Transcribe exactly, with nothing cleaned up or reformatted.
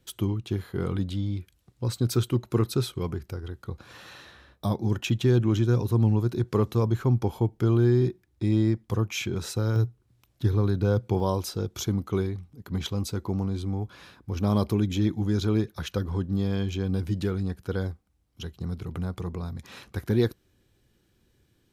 cestu těch lidí, vlastně cestu k procesu, abych tak řekl. A určitě je důležité o tom mluvit i proto, abychom pochopili i proč se tihle lidé po válce přimkli k myšlence komunismu. Možná natolik, že ji uvěřili až tak hodně, že neviděli některé, řekněme, drobné problémy. Tak tedy jak